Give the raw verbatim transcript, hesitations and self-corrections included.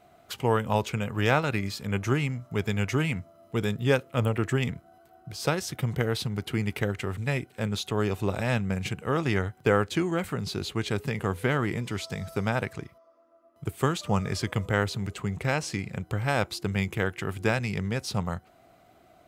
exploring alternate realities in a dream within a dream, within yet another dream. Besides the comparison between the character of Nate and the story of La-Anne mentioned earlier, there are two references which I think are very interesting thematically. The first one is a comparison between Cassie and perhaps the main character of Danny in Midsommar.